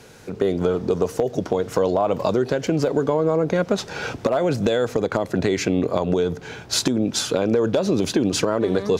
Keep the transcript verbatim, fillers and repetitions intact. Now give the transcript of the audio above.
being the, the, the focal point for a lot of other tensions that were going on on campus. But I was there for the confrontation um, with students, and there were dozens of students surrounding mm-hmm. Nicholas